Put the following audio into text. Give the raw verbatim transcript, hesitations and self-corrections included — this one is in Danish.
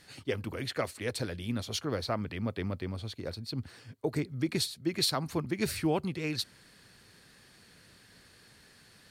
jamen du kan ikke skaffe flertal alene, og så skal du være sammen med dem og dem og dem, og så skal jeg altså ligesom, okay, hvilket, hvilket samfund, hvilket fjorten ideals